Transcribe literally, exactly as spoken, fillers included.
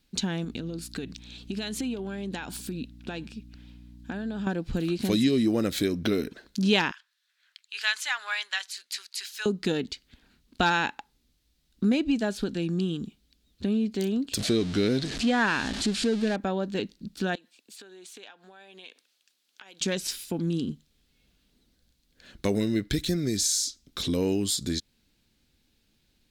time it looks good. You can say you're wearing that for, like, I don't know how to put it. You can for you, you want to feel good. Yeah. You can say I'm wearing that to, to, to feel good. But maybe that's what they mean. Don't you think? To feel good? Yeah, to feel good about what they, like, so they say I'm wearing it, I dress for me. But when we're picking these clothes, these